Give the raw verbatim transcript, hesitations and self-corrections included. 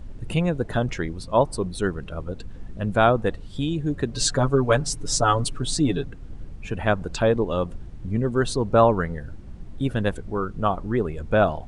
The king of the country was also observant of it, and vowed that he who could discover whence the sounds proceeded should have the title of universal bell ringer, even if it were not really a bell.